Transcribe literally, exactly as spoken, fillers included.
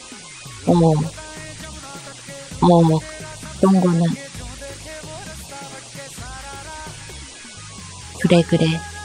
어머, 어머, 어머, 그런 거는. 그래, 그래.